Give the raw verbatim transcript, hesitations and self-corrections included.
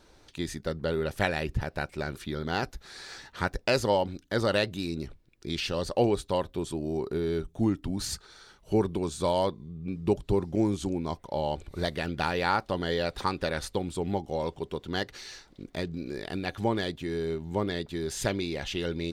készített belőle felejthetetlen filmet. Hát ez a, ez a regény és az ahhoz tartozó ö, kultusz hordozza doktor Gonzónak a legendáját, amelyet Hunter S. Thompson maga alkotott meg. Ennek van egy, van egy személyes élmény